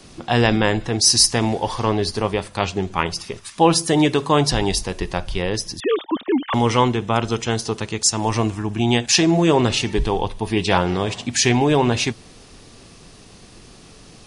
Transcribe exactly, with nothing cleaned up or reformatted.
elementem systemu ochrony zdrowia w każdym państwie. W Polsce nie do końca niestety tak jest. Samorządy bardzo często, tak jak samorząd w Lublinie, przejmują na siebie tą odpowiedzialność i przejmują na siebie